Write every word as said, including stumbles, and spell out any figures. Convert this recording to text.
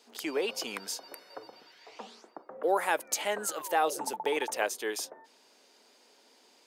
Q A teams, or have tens of thousands of beta testers.